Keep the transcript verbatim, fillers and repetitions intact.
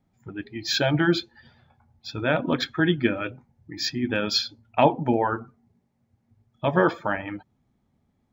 for the descenders. So that looks pretty good. We see this outboard of our frame.